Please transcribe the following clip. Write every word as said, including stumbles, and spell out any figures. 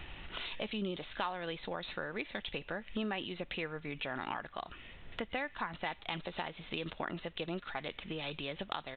If you need a scholarly source for a research paper, you might use a peer-reviewed journal article. The third concept emphasizes the importance of giving credit to the ideas of others